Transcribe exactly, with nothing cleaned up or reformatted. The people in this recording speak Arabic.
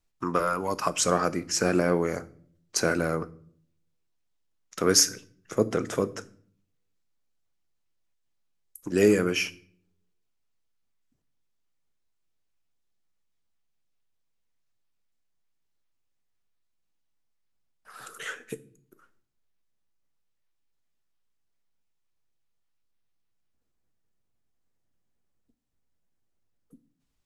بقى واضحة بصراحة، دي سهلة أوي يعني. سهلة أوي. طب اسأل، اتفضل اتفضل. ليه يا باشا؟